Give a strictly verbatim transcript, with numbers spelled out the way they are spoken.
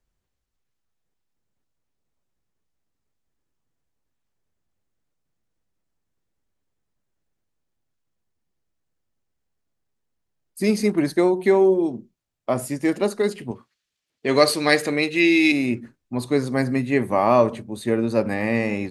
Sim, sim, por isso que eu, que eu assisto e outras coisas, tipo. Eu gosto mais também de umas coisas mais medieval, tipo O Senhor dos Anéis,